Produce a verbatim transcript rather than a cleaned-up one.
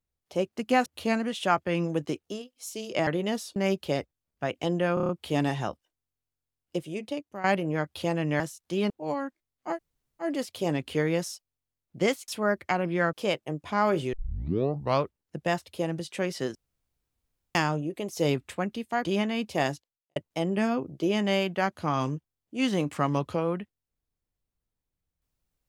Take the guest cannabis shopping with the E C M Readiness N A Kit by Endo Canna Health. If you take pride in your canna nurse D N A or are, are just canna curious, this work out of your kit empowers you about the best cannabis choices. Now you can save twenty-five D N A tests at endo D N A dot com using promo code